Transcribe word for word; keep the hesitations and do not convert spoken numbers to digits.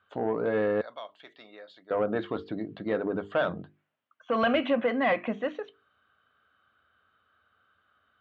for uh, about fifteen years ago, and this was to, together with a friend. So let me jump in there, because this is